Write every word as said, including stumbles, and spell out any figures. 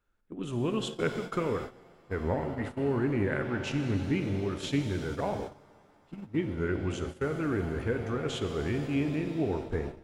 It was a little speck of color, and long before any average human being would have seen it at all, he knew that it was a feather in the headdress of an Indian in war paint.